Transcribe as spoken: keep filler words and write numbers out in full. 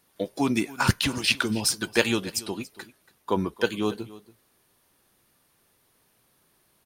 On connaît archéologiquement cette période historique comme période